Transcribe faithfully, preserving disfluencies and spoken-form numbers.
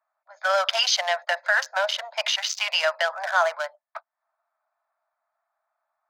was the location of the first motion picture studio built in Hollywood.